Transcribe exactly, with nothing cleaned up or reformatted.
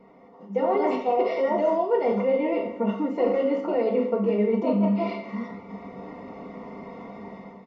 That one I, the moment I graduate from secondary school I already forget everything.